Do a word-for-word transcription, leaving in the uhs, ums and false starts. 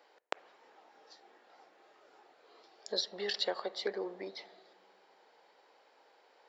сбер тебя хотели убить